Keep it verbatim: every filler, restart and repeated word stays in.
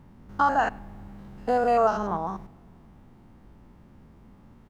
เอาแบบเร็วๆอะค่ะหมอ